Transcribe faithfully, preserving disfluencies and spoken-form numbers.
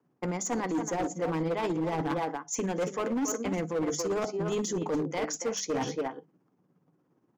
més analitzats de manera aïllada, sinó de formes en evolució dins un context social.